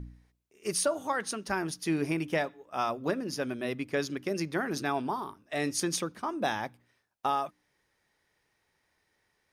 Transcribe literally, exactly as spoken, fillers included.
it's so hard sometimes to handicap uh, women's M M A because Mackenzie Dern is now a mom. And since her comeback, uh,